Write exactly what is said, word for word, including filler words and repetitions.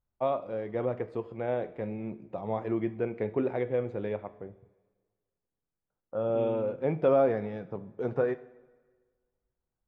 اه آه، جابها كانت سخنه، كان طعمها حلو جدا، كان كل حاجه فيها مثاليه حرفيا. آه انت بقى يعني، طب انت ايه؟